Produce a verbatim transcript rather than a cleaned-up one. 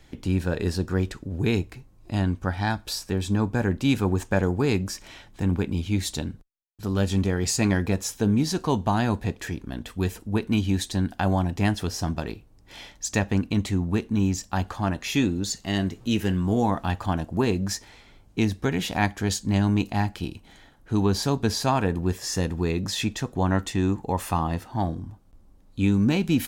Diva is a great wig, and perhaps there's no better diva with better wigs than Whitney Houston. The legendary singer gets the musical biopic treatment with Whitney Houston, I Wanna Dance With Somebody. Stepping into Whitney's iconic shoes, and even more iconic wigs, is British actress Naomi Ackie, who was so besotted with said wigs she took one or two or five home. You may be